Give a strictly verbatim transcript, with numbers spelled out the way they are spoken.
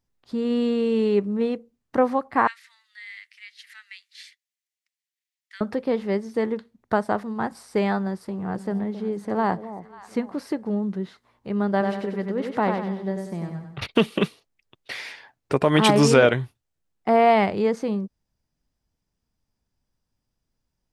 que me provocavam, né, criativamente. Tanto que às vezes ele passava uma cena, assim, uma cena de, sei lá, cinco segundos e mandava escrever duas páginas da cena. Totalmente do Aí, zero. é, e assim,